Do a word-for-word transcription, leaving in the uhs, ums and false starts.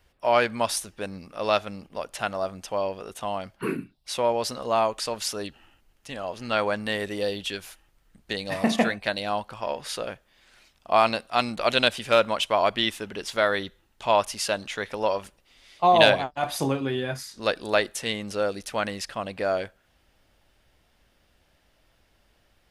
I must have been eleven, like ten, eleven, twelve at the time. So I wasn't allowed, because obviously, you know, I was nowhere near the age of being allowed to drink any alcohol. So, and, and I don't know if you've heard much about Ibiza, but it's very party-centric. A lot of, oh, you know, absolutely, yes. Like late teens, early twenties kind of go.